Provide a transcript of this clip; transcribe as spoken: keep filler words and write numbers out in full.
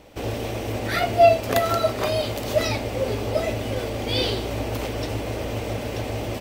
I didn't know these chips would what you mean.